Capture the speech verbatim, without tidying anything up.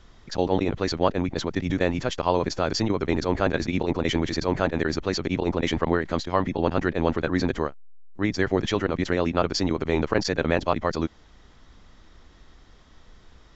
Hold only in a place of want and weakness. What did he do then? He touched the hollow of his thigh, the sinew of the vein, his own kind, that is the evil inclination, which is his own kind, and there is a place of the evil inclination from where it comes to harm people. one hundred and one. For that reason the Torah reads, therefore the children of Israel eat not of the sinew of the vein. The friend said that a man's body parts allude